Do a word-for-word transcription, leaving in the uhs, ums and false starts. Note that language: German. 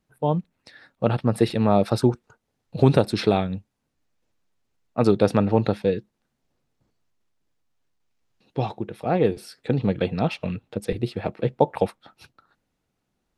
Form oder hat man sich immer versucht runterzuschlagen? Also, dass man runterfällt? Boah, gute Frage. Das könnte ich mal gleich nachschauen. Tatsächlich, ich habe echt Bock drauf.